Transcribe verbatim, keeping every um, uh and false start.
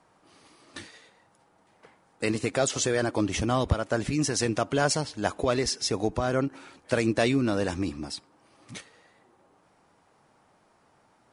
En este caso se habían acondicionado para tal fin sesenta plazas, las cuales se ocuparon treinta y una de las mismas.